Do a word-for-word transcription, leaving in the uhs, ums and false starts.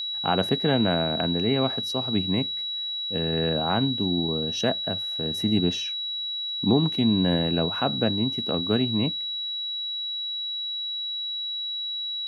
على فكرة أنا أنا ليا واحد صاحبي هناك، آه، عنده شقة في سيدي بشر. ممكن آه، لو حابة إن أنتي تأجري هناك.